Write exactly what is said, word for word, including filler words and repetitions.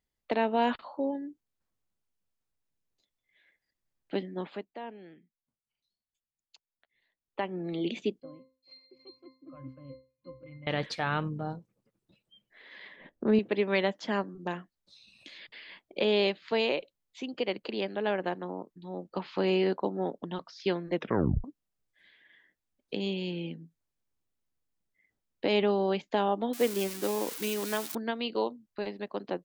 trabajo, pues no fue tan, tan lícito, ¿eh? ¿Cuál fue tu primera chamba? Mi primera chamba. Eh, fue sin querer queriendo, la verdad, no, nunca fue como una opción de trabajo. Eh, pero estábamos vendiendo, mi, una- un amigo pues me contactó